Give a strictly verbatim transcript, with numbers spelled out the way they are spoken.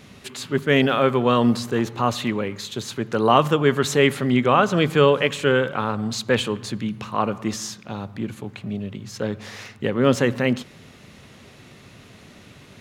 We've been overwhelmed these past few weeks just with the love that we've received from you guys, and we feel extra um, special to be part of this uh, beautiful community. So, yeah, we want to say thank you.